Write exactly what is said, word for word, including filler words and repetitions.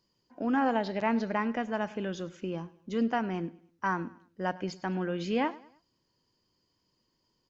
Una de les grans branques de la filosofia, juntament amb l'epistemologia.